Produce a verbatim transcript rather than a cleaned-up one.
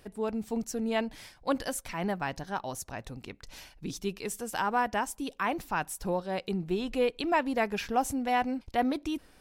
wurden, funktionieren und es keine weitere Ausbreitung gibt. Wichtig ist es aber, dass die Einfahrtstore in Wege immer wieder geschlossen werden, damit die